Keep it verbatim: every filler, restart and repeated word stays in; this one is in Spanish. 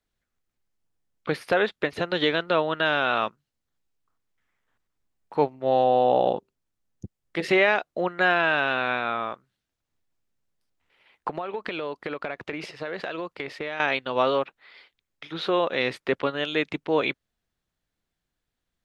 Pues sabes, pensando, llegando a una como que sea una como algo que lo que lo caracterice, ¿sabes? Algo que sea innovador. Incluso este ponerle tipo